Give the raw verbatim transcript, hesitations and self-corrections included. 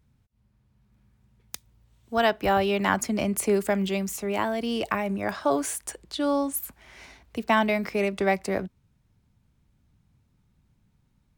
What up, y'all? You're now tuned into From Dreams to Reality. I'm your host, Jules, the founder and creative director of